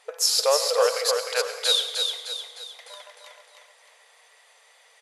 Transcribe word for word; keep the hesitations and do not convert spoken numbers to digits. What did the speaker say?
Stunned or at least dense.